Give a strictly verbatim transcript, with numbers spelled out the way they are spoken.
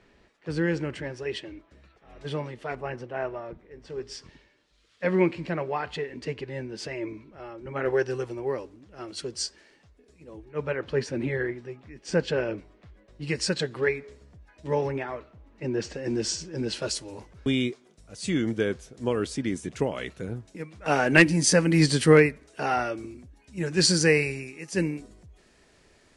because there is no translation. Uh, there's only five lines of dialogue, and so it's everyone can kind of watch it and take it in the same, uh, no matter where they live in the world. Um, so it's, you know, no better place than here. It's such a, you get such a great rolling out in this in this in this festival. We assume that Motor City is Detroit. Huh? Uh, nineteen seventies Detroit. Um, you know, this is a it's in